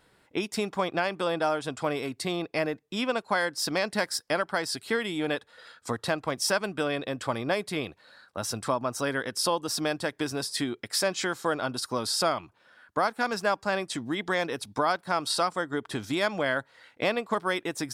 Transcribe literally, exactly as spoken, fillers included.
eighteen point nine billion dollars in twenty eighteen, and it even acquired Symantec's enterprise security unit for ten point seven billion dollars in twenty nineteen. Less than twelve months later, it sold the Symantec business to Accenture for an undisclosed sum. Broadcom is now planning to rebrand its Broadcom Software Group to VMware and incorporate its